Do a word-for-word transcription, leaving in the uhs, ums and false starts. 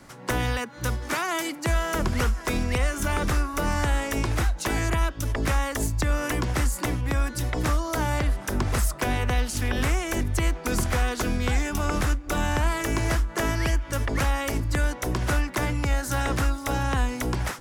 Лето пройдет, но ты не забывай. Вчера под костер и песни Beautiful Life. Пускай дальше летит, но скажем ему goodbye. Это лето пройдет, только не забывай.